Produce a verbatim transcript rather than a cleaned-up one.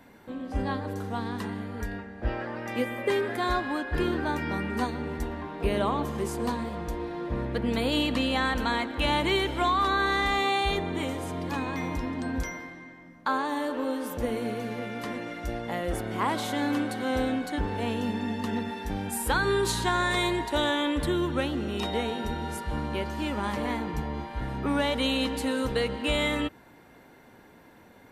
I've cried. You think I would give up on love, get off this line, but maybe I might get it right this time. I was there as passion turned to pain, sunshine turned to rainy days, yet here I am, ready to begin.